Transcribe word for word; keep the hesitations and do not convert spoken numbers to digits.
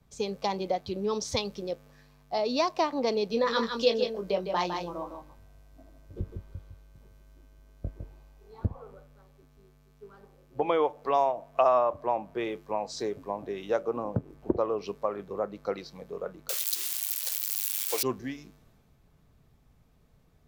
seen candidature ñoom cinq ñëpp yaakaar nga ne dina am kenn ku dem bàyyi moroom ba may wax plan A plan B plan C plan D yàgg na tout à l'heure je parlais de radicalisme et de radicalité aujourd'hui